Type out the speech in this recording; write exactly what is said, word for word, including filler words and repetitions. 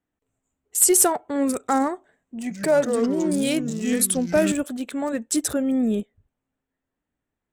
six cent onze un du code minier ne sont pas juridiquement des titres miniers.